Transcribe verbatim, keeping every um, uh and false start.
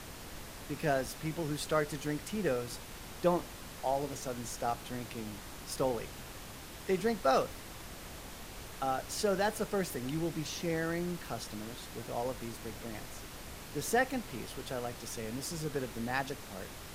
because people who start to drink Tito's don't all of a sudden stop drinking Stoli. They drink both. Uh, so that's the first thing. You will be sharing customers with all of these big brands. The second piece, which I like to say, and this is a bit of the magic part,